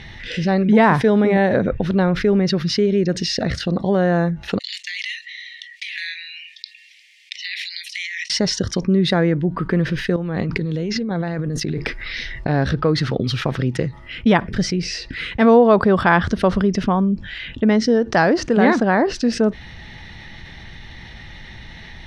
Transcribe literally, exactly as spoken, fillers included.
Er zijn boekverfilmingen, ja. of het nou een film is of een serie, dat is echt van alle, van alle tijden. Vanaf de jaren zestig tot nu zou je boeken kunnen verfilmen en kunnen lezen. Maar wij hebben natuurlijk uh, gekozen voor onze favorieten. Ja, precies. En we horen ook heel graag de favorieten van de mensen thuis, de luisteraars. Ja. Dus dat...